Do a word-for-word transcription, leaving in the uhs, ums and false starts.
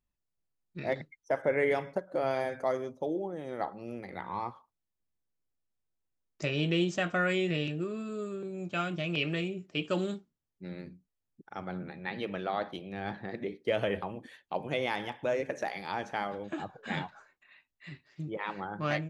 Ừ. Ê, Safari ông thích coi, coi thú rộng này nọ. Thì đi safari thì cứ cho trải nghiệm đi thủy cung. Ừ. À, mình nãy giờ mình lo chuyện ờ, đi chơi, không không thấy ai nhắc tới khách sạn ở sao luôn, ở phút nào. Giao mà hay. Mà